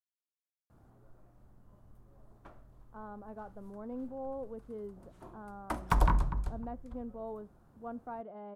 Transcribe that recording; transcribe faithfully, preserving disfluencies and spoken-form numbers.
Um, I got the morning bowl, which is um, a Mexican bowl with one fried egg,